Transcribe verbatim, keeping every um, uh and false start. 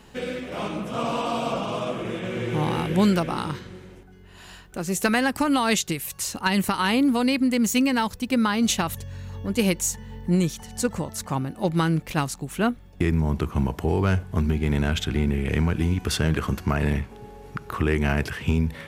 Oh, wunderbar. Das ist der Mellerchor Neustift, ein Verein, wo neben dem Singen auch die Gemeinschaft und die Hetz nicht zu kurz kommen. Obmann Klaus Gufler. Jeden Montag haben wir Probe und wir gehen in erster Linie immer ich persönlich und meine Kollegen eigentlich hin,